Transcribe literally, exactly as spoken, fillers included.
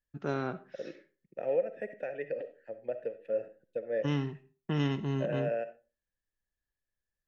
انت. هو انا ضحكت عليه عامة فتمام. امم امم امم آه